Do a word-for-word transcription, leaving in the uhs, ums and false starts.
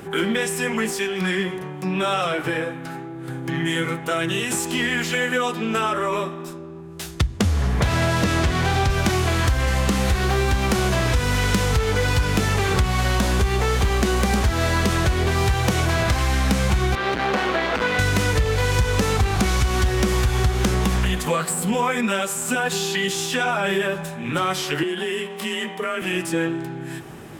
Вместе мы сильны навек, мир тонийский живет народ. Змой нас защищает наш великий правитель.